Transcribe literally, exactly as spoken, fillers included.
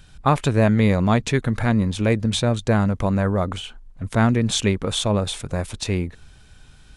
After their meal my two companions laid themselves down upon their rugs, and found in sleep a solace for their fatigue.